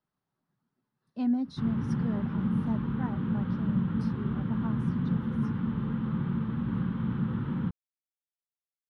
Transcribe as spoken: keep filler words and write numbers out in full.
Image makes good on said threat by killing two of the hostages.